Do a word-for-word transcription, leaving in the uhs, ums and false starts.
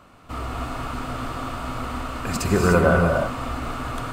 is to get rid of that.